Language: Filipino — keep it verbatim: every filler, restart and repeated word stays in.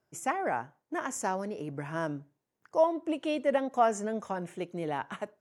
Sarah na asawa ni Abraham. Complicated ang cause ng conflict nila at